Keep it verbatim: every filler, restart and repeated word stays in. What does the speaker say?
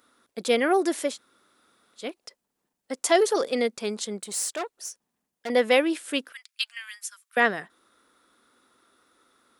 a general deficiency, a total inattention to stops, and a very frequent ignorance of grammar.